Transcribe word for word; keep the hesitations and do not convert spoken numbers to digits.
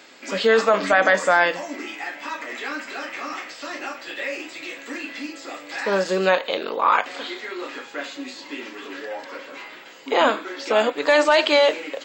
So here's them side by side. Just gonna zoom that in a lot. Yeah, so I hope you guys like it.